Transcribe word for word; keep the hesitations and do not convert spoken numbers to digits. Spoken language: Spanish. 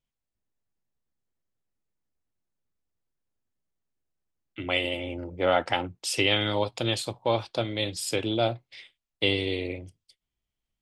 Bueno, qué bacán. Sí, a mí me gustan esos juegos también, Zelda. Eh,